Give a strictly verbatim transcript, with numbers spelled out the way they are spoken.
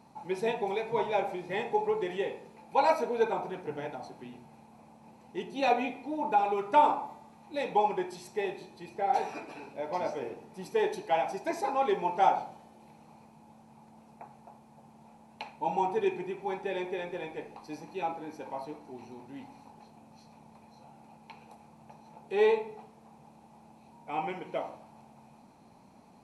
Mais c'est un Congolais, il a refusé, c'est un complot derrière. Voilà ce que vous êtes en train de préparer dans ce pays. Et qui a eu cours dans le temps. Les bombes de Tisquet, Tisquet, euh, qu'on appelle Tisquet et Tikaya. C'était ça, non, les montages. On montait des petits points, tel, un tel, un tel, un tel. C'est ce qui est en train de se passer aujourd'hui. Et en même temps,